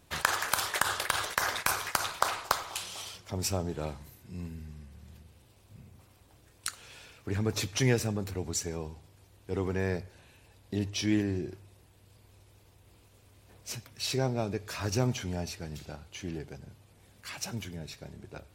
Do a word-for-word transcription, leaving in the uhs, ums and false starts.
감사합니다. 음, 우리 한번 집중해서 한번 들어보세요. 여러분의 일주일 시간 가운데 가장 중요한 시간입니다. 주일 예배는 가장 중요한 시간입니다.